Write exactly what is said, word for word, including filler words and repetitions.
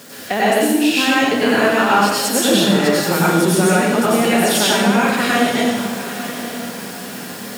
Addison scheint in einer Art Zwischenwelt gefangen zu sein, aus der es scheinbar kein Ende.